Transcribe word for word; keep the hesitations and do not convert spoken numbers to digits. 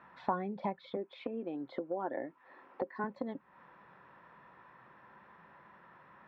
fine textured shading to water, the continent